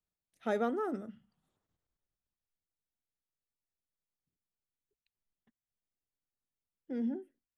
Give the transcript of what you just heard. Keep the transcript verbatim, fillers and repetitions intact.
Hayvanlar mı? Hı hı.